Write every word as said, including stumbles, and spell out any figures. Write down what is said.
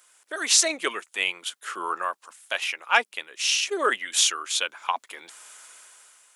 Very singular things occur in our profession, I can assure you, sir, said Hopkins.